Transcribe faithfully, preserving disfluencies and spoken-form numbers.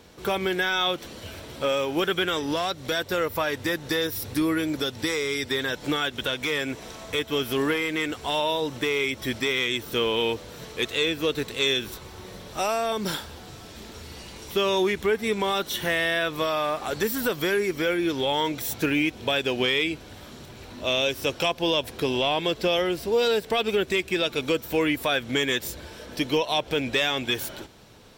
Coming out uh, would have been a lot better if I did this during the day than at night. But again, it was raining all day today, so it is what it is. Um, so we pretty much have, uh, this is a very, very long street, by the way. Uh, it's a couple of kilometers. Well, it's probably going to take you like a good forty-five minutes to go up and down this